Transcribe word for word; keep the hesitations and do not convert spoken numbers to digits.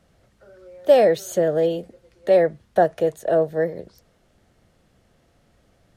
They're silly. They're buckets over.